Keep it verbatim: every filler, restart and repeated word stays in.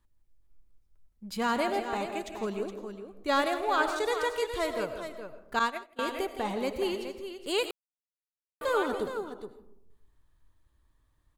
જ્યારે મેં પેકેજ ખોલ્યું ત્યારે હું આશ્ચર્યચકિત થઈ ગયો, કારણ કે તે પહેલેથી જ એક હતું.